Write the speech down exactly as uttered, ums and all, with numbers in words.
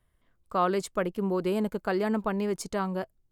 College படிக்கும் போதே எனக்கு கல்யாணம் பண்ணி வச்சிட்டாங்க.